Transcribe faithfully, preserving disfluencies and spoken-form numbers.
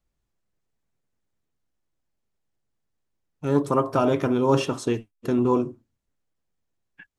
ايوه اتفرجت عليه، كان اللي هو الشخصيتين دول.